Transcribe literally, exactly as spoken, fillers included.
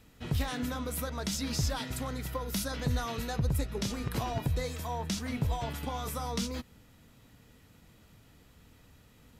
Counting numbers like my G-Shock twenty-four seven. I don't never take a week off, day off, breathe off, pause on me.